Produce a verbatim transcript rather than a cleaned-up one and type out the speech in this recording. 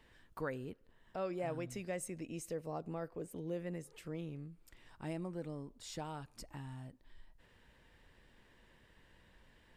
great. Oh yeah, um, wait till you guys see the Easter vlog. Mark was living his dream. I am a little shocked at